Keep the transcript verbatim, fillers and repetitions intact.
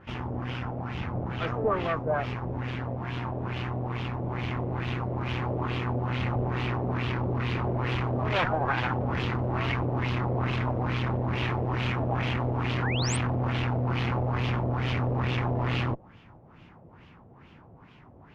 I still love that.